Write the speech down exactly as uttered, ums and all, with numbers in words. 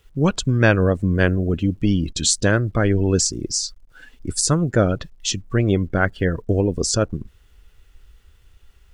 What manner of man would you be to stand by Ulysses, if some god should bring him back here all of a sudden?